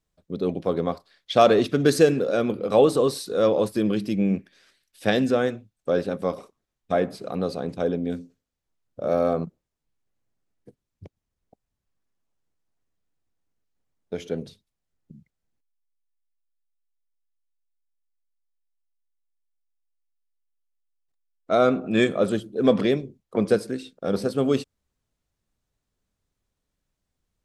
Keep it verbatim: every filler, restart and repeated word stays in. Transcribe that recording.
mit Europa gemacht. Schade, ich bin ein bisschen ähm, raus aus, äh, aus dem richtigen Fan-Sein, weil ich einfach Zeit anders einteile mir. Ähm, Das stimmt. Ähm, nö, also ich immer Bremen, grundsätzlich. Äh, das heißt mal, wo ich